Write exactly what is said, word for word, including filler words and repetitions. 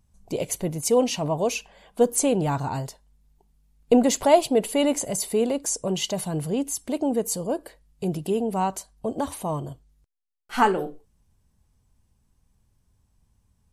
Die Expedition Schawarusch wird zehn Jahre alt. Im Gespräch mit Felix S. Felix und Stefan Wrietz blicken wir zurück in die Gegenwart und nach vorne. Hallo!